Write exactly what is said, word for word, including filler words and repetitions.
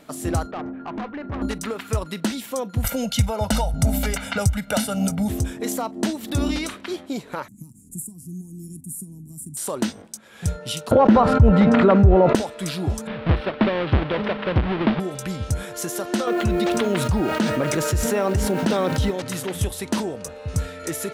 C'est la table, affablé par des bluffeurs, des biffins bouffons qui veulent encore bouffer là où plus personne ne bouffe. Et ça bouffe de rire. Ce soir je m'en irai tout seul embrasser le sol. J'y crois parce qu'on dit que l'amour l'emporte toujours. Dans certains jours, dans certains jours et bourbis. C'est certain que le dicton se gourre, malgré ses cernes et son teint qui en disent long sur ses courbes. Et c'est